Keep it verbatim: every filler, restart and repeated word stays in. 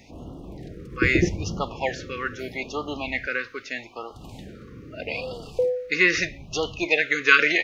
भाई इसका horse power जो भी जो भी मैंने करा इसको चेंज करो। अरे ये जट की तरह क्यों जा रही है?